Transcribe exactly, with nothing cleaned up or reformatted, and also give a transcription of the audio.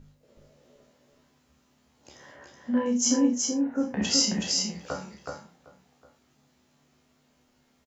найти суперсемейка.